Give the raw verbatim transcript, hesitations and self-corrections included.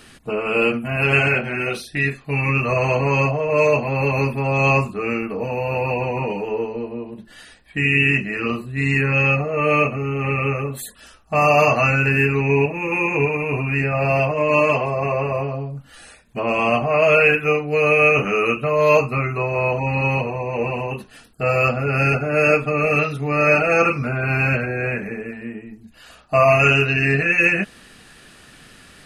The merciful love of the Lord fills the earth. Alleluia. By the word of the Lord the heavens were made. Alleluia.